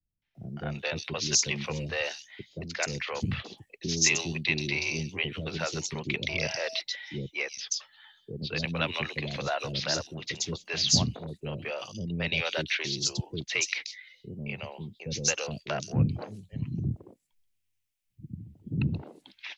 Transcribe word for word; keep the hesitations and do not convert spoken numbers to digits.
and then, and then possibly from there, there it can, it can drop. It's still within the range because it hasn't broken the ahead yet. yet. So anybody, I'm not looking for that upside. I'm waiting for this one. There'll be uh, many other trades to take, you know, instead of that one.